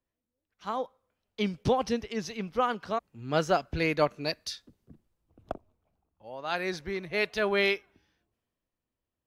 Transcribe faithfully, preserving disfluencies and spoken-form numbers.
How important is Imran Khan? Mazaplay dot net. Oh, that has been hit away.